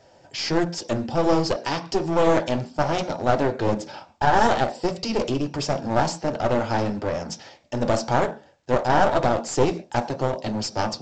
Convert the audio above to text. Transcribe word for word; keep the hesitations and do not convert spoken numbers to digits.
Shirts and polos, activewear, and fine leather goods, all at fifty to eighty percent less than other high-end brands. And the best part? They're all about safe, ethical, and responsible